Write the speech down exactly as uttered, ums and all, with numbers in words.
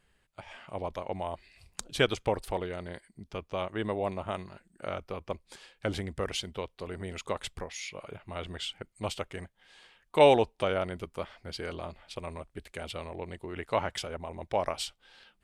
avata omaa sijoitusportfolioa, niin tota, viime vuonnahan ää, tota, Helsingin pörssin tuotto oli miinus kaksi prossaa, ja mä esimerkiksi Nasdaqin kouluttaja, niin tota, ne siellä on sanonut, että pitkään se on ollut niin kuin yli kahdeksan ja maailman paras.